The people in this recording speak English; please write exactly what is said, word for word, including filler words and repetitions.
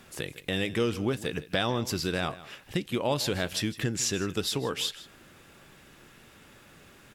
think, and it goes with it. It balances it out. I think you also have to consider the source.